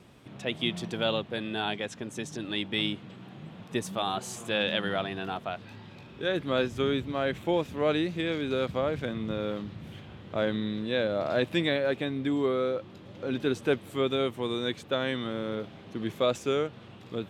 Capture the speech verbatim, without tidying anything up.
take you to develop and uh, I guess consistently be this fast uh, every rally in an R five? Yeah, it's my, so it's my fourth rally here with R five, and uh, I'm yeah I think I, I can do a, a little step further for the next time uh, to be faster. But